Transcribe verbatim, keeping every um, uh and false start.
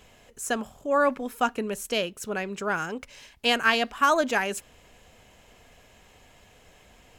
some horrible fucking mistakes when I'm drunk, and I apologize.